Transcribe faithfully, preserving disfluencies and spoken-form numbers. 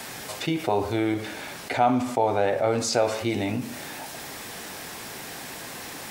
people who come for their own self-healing